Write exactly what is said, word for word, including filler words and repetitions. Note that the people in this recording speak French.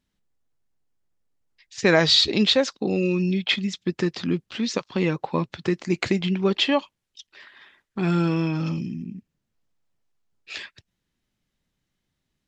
C'est la ch- une chaise qu'on utilise peut-être le plus. Après, il y a quoi? Peut-être les clés d'une voiture. Euh,